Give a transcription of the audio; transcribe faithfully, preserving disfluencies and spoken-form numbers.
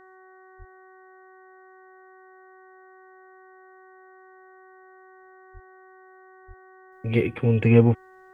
جا- كنت جايبه